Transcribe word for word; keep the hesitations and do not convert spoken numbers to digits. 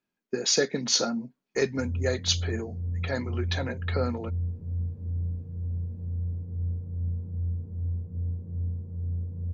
Their second son, Edmund Yates Peel, became a lieutenant colonel.